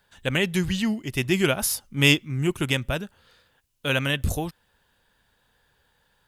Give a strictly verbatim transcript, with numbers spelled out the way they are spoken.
La manette de Wii U était dégueulasse, mais mieux que le gamepad. Euh, la manette Pro...